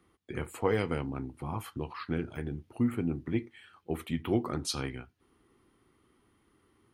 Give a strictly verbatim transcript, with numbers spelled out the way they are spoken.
Der Feuerwehrmann warf noch schnell einen prüfenden Blick auf die Druckanzeige.